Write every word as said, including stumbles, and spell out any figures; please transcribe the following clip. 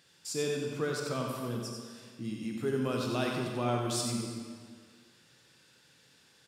said in the press conference he, he pretty much liked his wide receiver.